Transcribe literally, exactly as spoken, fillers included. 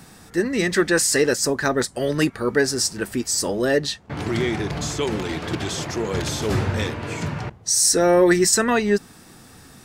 Didn't the intro just say that Soul Calibur's only purpose is to defeat Soul Edge? Created solely to destroy Soul Edge. So he somehow used